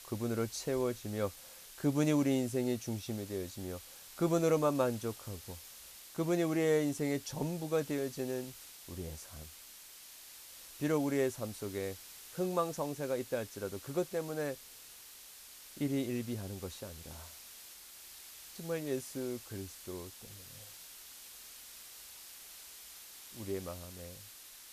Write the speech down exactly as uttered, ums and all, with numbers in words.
그분으로 채워지며 그분이 우리 인생의 중심이 되어지며 그분으로만 만족하고 그분이 우리의 인생의 전부가 되어지는 우리의 삶. 비록 우리의 삶 속에 흥망성쇠가 있다 할지라도 그것 때문에 일희일비하는 것이 아니라 정말 예수 그리스도 때문에 우리의 마음에